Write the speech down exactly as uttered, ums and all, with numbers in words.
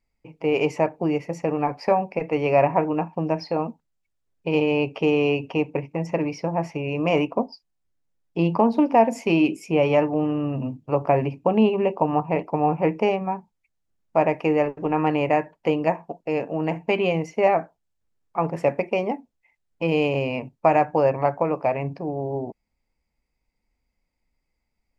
Este, esa pudiese ser una opción, que te llegaras a alguna fundación eh, que, que presten servicios así médicos y consultar si, si hay algún local disponible, cómo es el, cómo es el tema, para que de alguna manera tengas eh, una experiencia, aunque sea pequeña, eh, para poderla colocar en tu